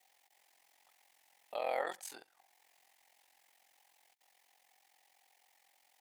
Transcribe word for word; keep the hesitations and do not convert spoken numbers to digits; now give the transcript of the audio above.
儿子，